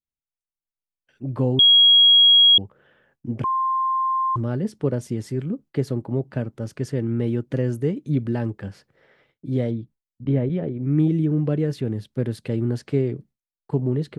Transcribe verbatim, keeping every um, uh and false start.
Go, males, por así decirlo, que son como cartas que se ven medio tres D y blancas. Y ahí, de ahí hay mil y un variaciones, pero es que hay unas que comunes que